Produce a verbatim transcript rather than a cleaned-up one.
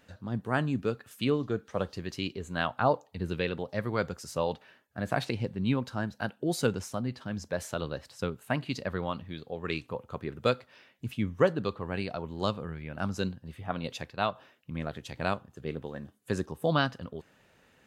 My brand new book, Feel Good Productivity, is now out. It is available everywhere books are sold, and it's actually hit the New York Times and also the Sunday Times bestseller list. So thank you to everyone who's already got a copy of the book. If you've read the book already, I would love a review on Amazon. And if you haven't yet checked it out, you may like to check it out. It's available in physical format and all.